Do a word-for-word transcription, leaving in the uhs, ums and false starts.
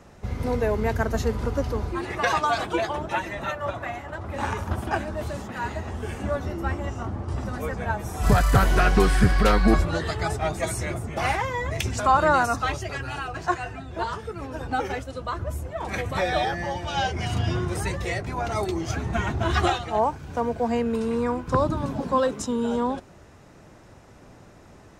Não deu, minha cara tá cheia de protetor. A gente tá falando que ontem a gente treinou perna, porque a gente subiu dessa escada e hoje a gente vai remar. Então vai ser braço. Batata doce frango. Vou tacar as costas assim. É, estourando. Vai chegar, na, vai chegar no barco, no, na festa do barco assim, ó. Bombadão. Você quer o Araújo? Ó, tamo com reminho, todo mundo com coletinho.